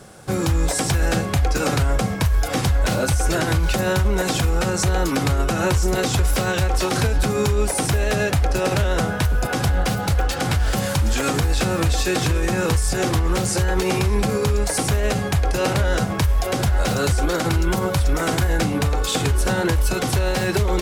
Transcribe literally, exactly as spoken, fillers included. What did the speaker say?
دوست دارم اصلا کم نشو ازم عوض نشو فقط آخه دوست دارم جا به جا بشه جای آسمون و زمین دوست دارم از من مطمئن باش که تن تا ته